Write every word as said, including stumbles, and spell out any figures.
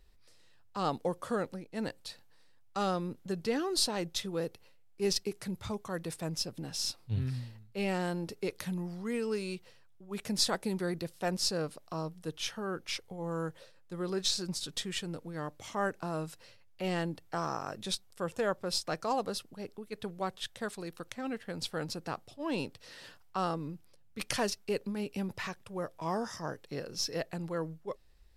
um, or currently in it. Um, the downside to it is it can poke our defensiveness. Mm-hmm. And it can really, we can start getting very defensive of the church or the religious institution that we are a part of. And uh, just for therapists like all of us, we, we get to watch carefully for countertransference at that point, um, because it may impact where our heart is and where